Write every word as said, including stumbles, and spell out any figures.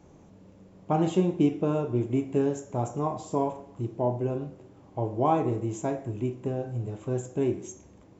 punishing people with litters does not solve the problem of why they decide to litter in the first place